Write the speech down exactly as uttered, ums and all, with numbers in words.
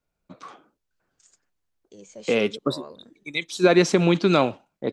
Esse é, é tipo assim, e nem precisaria ser muito, não. É